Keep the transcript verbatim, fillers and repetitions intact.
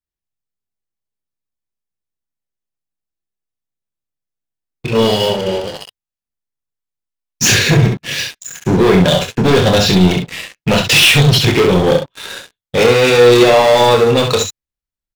ああ、すごいな。すごい話になってきましたけども。ええ、いやー、でもなんか